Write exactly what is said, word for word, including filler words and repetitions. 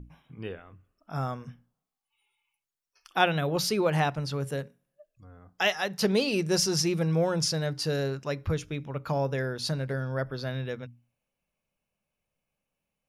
Yeah. Um, I don't know. We'll see what happens with it. Yeah. I, I to me, this is even more incentive to like push people to call their senator and representative and